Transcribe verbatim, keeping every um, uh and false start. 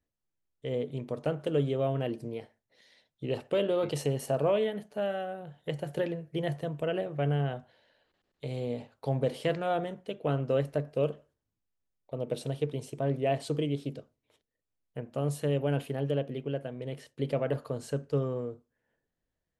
eh, importante lo llevo a una línea. Y después, luego que se desarrollan esta- estas tres lin- líneas temporales, van a eh, converger nuevamente cuando este actor, cuando el personaje principal ya es súper viejito. Entonces, bueno, al final de la película también explica varios conceptos